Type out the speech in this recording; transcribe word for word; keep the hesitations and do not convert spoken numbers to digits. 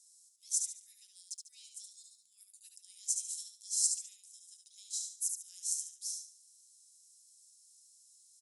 Mister Briggerland breathed a little more quickly as he felt the strength of the patient's biceps.